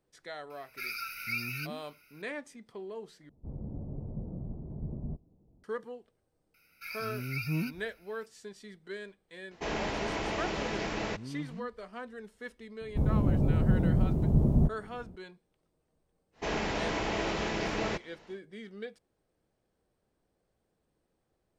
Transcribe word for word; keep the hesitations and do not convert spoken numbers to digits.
skyrocketed. Mm-hmm. Um, Nancy Pelosi tripled her mm-hmm. net worth since she's been in office. Mm-hmm. She's worth one hundred fifty million dollars now, her and her husband. Her husband, and if the, these mid